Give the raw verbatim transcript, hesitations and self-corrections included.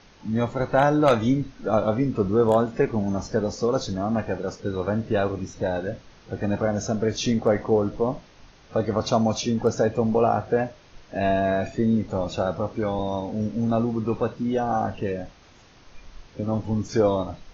Mio fratello ha vinto, ha vinto due volte con una scheda sola, c'è mia mamma che avrà speso venti euro di schede, perché ne prende sempre cinque al colpo, perché facciamo cinque sei tombolate, è finito, cioè è proprio un, una ludopatia che, che non funziona.